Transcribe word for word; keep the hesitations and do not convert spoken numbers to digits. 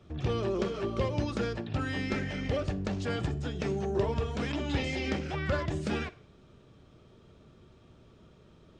Goes at three. What's the chances of you rolling with me? Back to